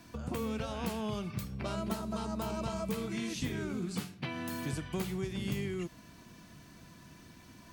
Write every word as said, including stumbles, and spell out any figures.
Put on my, my, my, my, my boogie shoes, just a boogie with you.